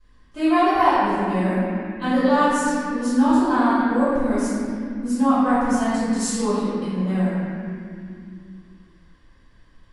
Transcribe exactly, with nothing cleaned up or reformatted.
They ran about with the mirror, and at last there was not a man or a person who was not represented distorted in the mirror.